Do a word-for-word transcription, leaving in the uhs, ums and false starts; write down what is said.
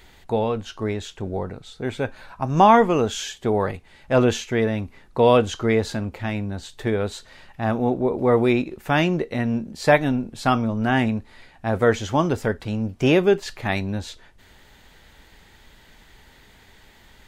God's grace toward us. There's a, a marvellous story illustrating God's grace and kindness to us, uh, where we find in Second Samuel nine, uh, verses one to thirteen, David's kindness